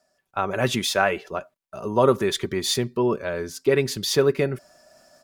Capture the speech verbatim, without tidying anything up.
Um, and as you say, like a lot of this could be as simple as getting some silicon